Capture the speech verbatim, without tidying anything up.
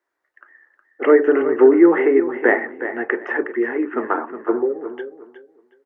Roeddwn yn fwy o hen ben nag y tybiai fy mam fy mod.